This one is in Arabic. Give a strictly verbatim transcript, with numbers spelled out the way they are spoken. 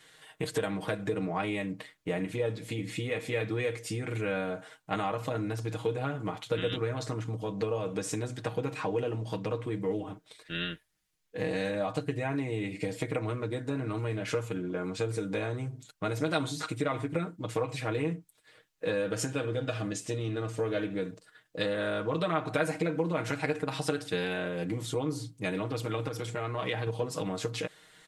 يخترع مخدر معين. يعني في أد... في في في ادويه كتير آه، انا اعرفها الناس بتاخدها محطوطه جدول، امم. وهي اصلا مش مخدرات، بس الناس بتاخدها تحولها لمخدرات ويبيعوها. امم. آه، اعتقد يعني كانت فكره مهمه جدا ان هم يناقشوها في المسلسل ده يعني. وانا سمعت عن مسلسل كتير على فكره، ما اتفرجتش عليه. آه، بس انت بجد حمستني ان انا اتفرج عليه بجد. آه، برضه انا كنت عايز احكي لك برضه عن شويه حاجات كده حصلت في جيم اوف ثرونز. يعني لو انت بس لو انت ما سمعتش عنه اي حاجه خالص او ما شفتش